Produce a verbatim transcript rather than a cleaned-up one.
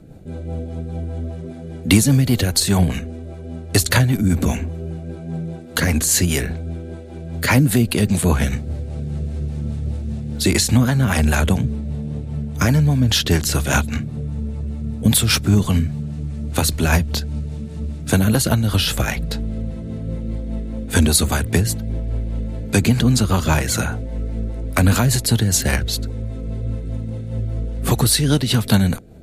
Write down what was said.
Diese Meditation ist keine Übung, kein Ziel, kein Weg irgendwohin. Sie ist nur eine Einladung, einen Moment still zu werden und zu spüren, was bleibt, wenn alles andere schweigt. Wenn du soweit bist, beginnt unsere Reise, eine Reise zu dir selbst. Fokussiere dich auf deinen